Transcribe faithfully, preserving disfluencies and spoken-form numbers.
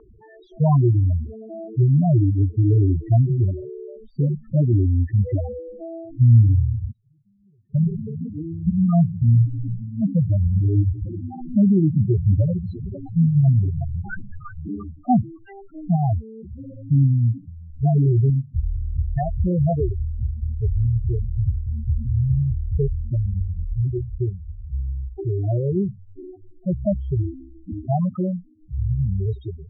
Strongly, united with the way we come together, so steadily in control. Hmm. Maybe we can get some better. Hmm. Now you're doing that's so heavy. Polarity, affection, comical, and